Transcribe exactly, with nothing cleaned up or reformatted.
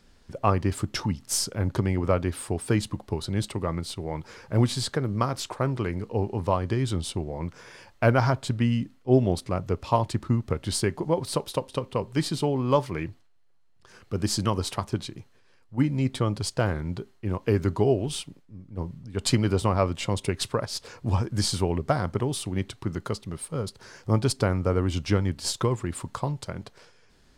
idea for tweets and coming up with idea for Facebook posts and Instagram and so on, and which is kind of mad scrambling of, of ideas and so on. And I had to be almost like the party pooper to say, well, stop, stop, stop, stop. This is all lovely, but this is not the strategy. We need to understand, you know, a, the goals, you know, your team leader does not have the chance to express what this is all about, but also we need to put the customer first and understand that there is a journey of discovery for content.